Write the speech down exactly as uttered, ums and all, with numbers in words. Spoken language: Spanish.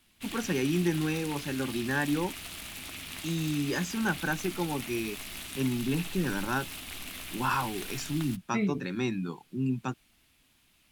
Super Saiyajin de nuevo, o sea, el ordinario, y hace una frase como que en inglés que de verdad, wow, es un impacto Sí, tremendo, un impacto.